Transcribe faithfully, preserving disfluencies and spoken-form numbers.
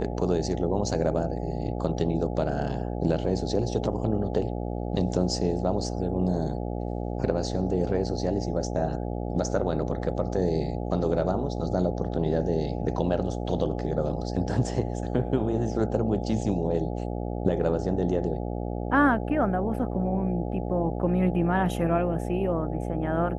puedo decirlo, vamos a grabar eh, contenido para las redes sociales. Yo trabajo en un hotel, entonces vamos a hacer una grabación de redes sociales y va a estar, va a estar bueno, porque aparte de cuando grabamos nos dan la oportunidad de, de comernos todo lo que grabamos. Entonces voy a disfrutar muchísimo el, la grabación del día de hoy. Ah, ¿qué onda? ¿Vos sos como un tipo community manager o algo así, o diseñador